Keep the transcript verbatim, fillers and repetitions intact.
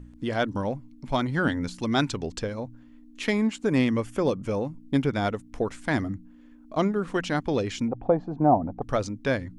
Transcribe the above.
The admiral, upon hearing this lamentable tale, changed the name of Philippeville into that of Port Famine, under which appellation the place is known at the present day.